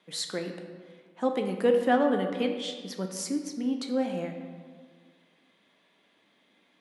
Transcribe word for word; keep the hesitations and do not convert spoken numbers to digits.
Scrape, helping a good fellow in a pinch is what suits me to a hair.